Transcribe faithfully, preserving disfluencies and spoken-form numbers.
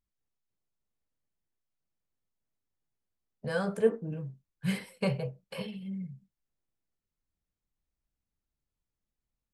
Não, tranquilo.